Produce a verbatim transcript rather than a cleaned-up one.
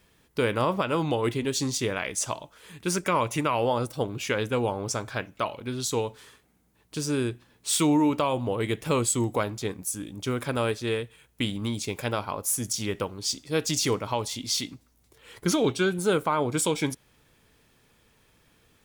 对，然后反正某一天就心血来潮，就是刚好听到，我忘了是同学还是在网络上看到，就是说，就是输入到某一个特殊关键字，你就会看到一些比你以前看到还要刺激的东西，所以激起我的好奇心。可是我觉得真的发现，我就搜寻